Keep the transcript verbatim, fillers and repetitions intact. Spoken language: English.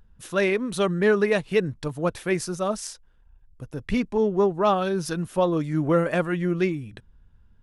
Flames are merely a hint of what faces us, but the people will rise and follow you wherever you lead.